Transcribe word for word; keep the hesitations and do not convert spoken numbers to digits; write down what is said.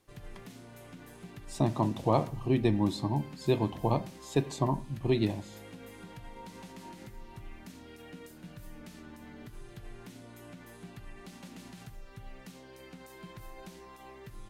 cinquante-trois rue des Maussangs, zéro trois, sept cents Brugheas.